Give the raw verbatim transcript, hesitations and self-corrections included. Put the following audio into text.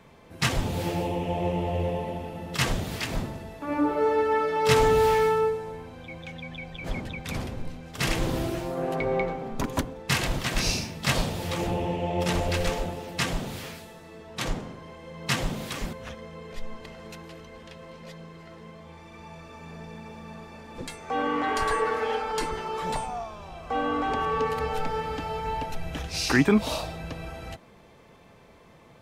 Greeting?